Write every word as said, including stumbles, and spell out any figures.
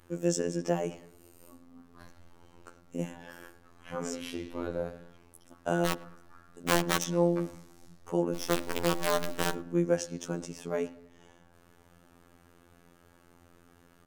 per visitors a day. Yeah. How many sheep were there? Uh, the original pool of sheep, we rescued twenty-three.